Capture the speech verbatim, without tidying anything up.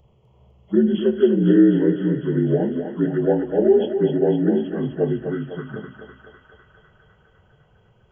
twenty seconds, license twenty-one, twenty-one hours, twenty-one minutes and twenty-three seconds.